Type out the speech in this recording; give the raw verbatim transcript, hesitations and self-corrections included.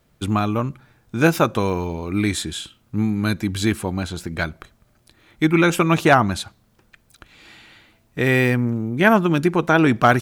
μάλλον δεν θα το λύσεις με την ψήφο μέσα στην κάλπη. Ή τουλάχιστον όχι άμεσα. Ε, για να δούμε τίποτα άλλο υπάρχει